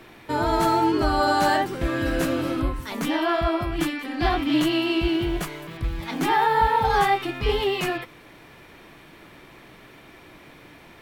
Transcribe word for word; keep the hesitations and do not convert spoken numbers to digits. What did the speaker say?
more proof. I know you can love me. I know I could be